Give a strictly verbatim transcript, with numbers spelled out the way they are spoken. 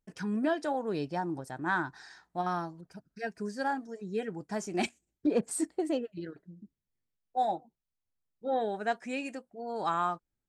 경멸적으로 얘기하는 거잖아. 와, 겨- 그냥 교수라는 분이 이해를 못 하시네. 예술의 세계를 이해 못 어, 어, 나 그 얘기 듣고, 아,